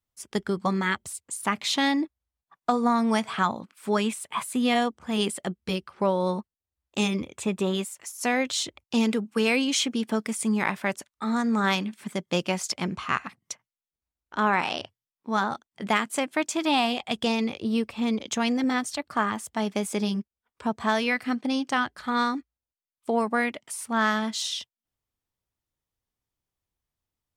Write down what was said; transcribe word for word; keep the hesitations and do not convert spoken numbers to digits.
the Google Maps section, along with how voice S E O plays a big role in today's search and where you should be focusing your efforts online for the biggest impact. All right. Well, that's it for today. Again, you can join the masterclass by visiting propelyourcompany.com forward slash